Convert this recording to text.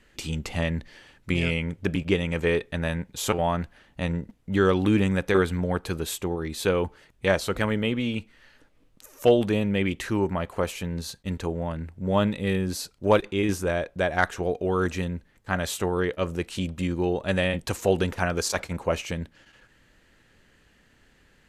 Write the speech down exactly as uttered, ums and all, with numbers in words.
nineteen ten being yeah. the beginning of it, and then so on. And you're alluding that there is more to the story. So yeah, so can we maybe fold in maybe two of my questions into one? One is, what is that that actual origin kind of story of the keyed bugle? And then to fold in kind of the second question,